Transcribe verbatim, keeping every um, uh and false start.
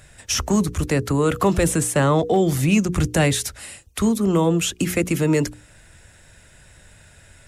Escudo protetor, compensação, ouvido pretexto, tudo nomes efetivamente